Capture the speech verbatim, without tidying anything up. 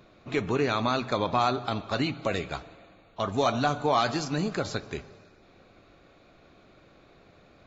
के बुरे अमाल का वबाल अनकरीब पड़ेगा और वो अल्लाह को आजिज नहीं कर सकते।